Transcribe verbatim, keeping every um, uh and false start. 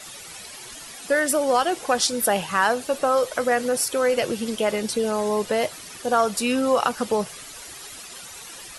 There's a lot of questions I have about around this story that we can get into in a little bit, but I'll do a couple of